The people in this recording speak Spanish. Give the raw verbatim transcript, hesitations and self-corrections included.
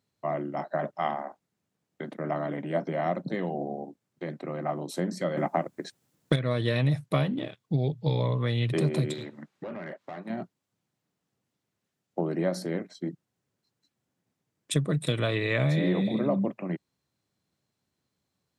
a la, a, dentro de las galerías de arte o dentro de la docencia de las artes. ¿Pero allá en España o, o venirte eh, hasta aquí? Bueno, en España podría ser, sí. Sí, porque la idea sí, es... Sí, ocurre la oportunidad.